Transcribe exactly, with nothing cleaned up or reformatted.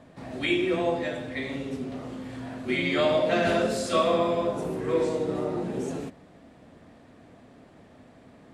We all have pain, we all have sorrow.